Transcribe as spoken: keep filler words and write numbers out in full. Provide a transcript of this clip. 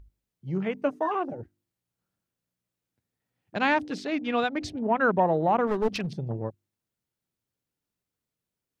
You hate the Father. And I have to say, you know, that makes me wonder about a lot of religions in the world.